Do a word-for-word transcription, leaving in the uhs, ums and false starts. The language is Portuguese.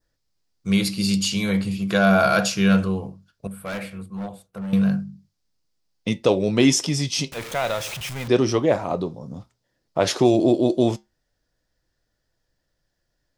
meio esquisitinho, é que fica atirando com flash nos monstros também, né? Então, o meio esquisitinho. É, cara, acho que te venderam o jogo errado, mano. Acho que o, o, o,